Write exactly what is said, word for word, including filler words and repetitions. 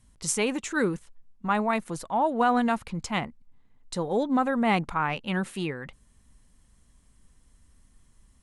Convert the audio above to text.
To say the truth, my wife was all well enough content, till old Mother Magpie interfered.